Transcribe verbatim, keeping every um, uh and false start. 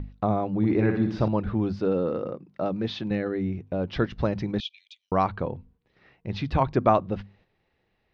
Um, we interviewed someone who was a, a missionary, a church planting missionary to Morocco, and she talked about the